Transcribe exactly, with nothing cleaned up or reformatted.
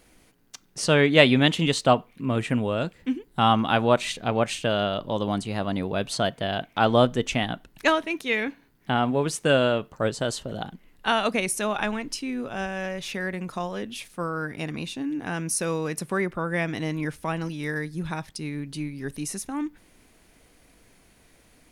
So yeah, you mentioned your stop motion work. Mm-hmm. Um, I watched I watched uh, all the ones you have on your website there. I love the Champ. Oh, thank you. Um, what was the process for that? Uh, okay, so I went to uh, Sheridan College for animation. Um, so it's a four-year program, and in your final year, you have to do your thesis film.